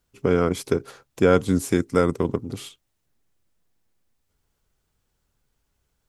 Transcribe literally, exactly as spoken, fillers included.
veya işte diğer cinsiyetlerde olabilir.